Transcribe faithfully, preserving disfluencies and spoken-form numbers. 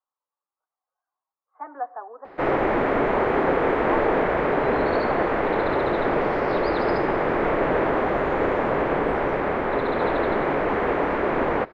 Sembla asseguda...